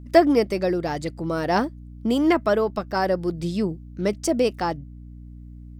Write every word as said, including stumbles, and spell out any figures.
ಕೃತಜ್ಞತೆಗಳು ರಾಜಕುಮಾರ, ನಿನ್ನ ಪರೋಪಕಾರ ಬುದ್ಧಿಯು ಮೆಚ್ಚಬೇಕಾದ್ದು.